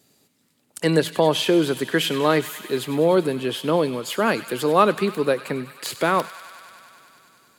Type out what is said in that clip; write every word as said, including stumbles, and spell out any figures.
In this, Paul shows that the Christian life is more than just knowing what's right. There's a lot of people that can spout